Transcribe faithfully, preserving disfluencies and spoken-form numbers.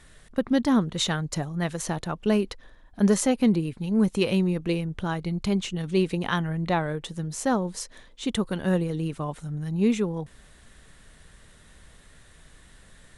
But Madame de Chantelle never sat up late, and the second evening, with the amiably implied intention of leaving Anna and Darrow to themselves, she took an earlier leave of them than usual.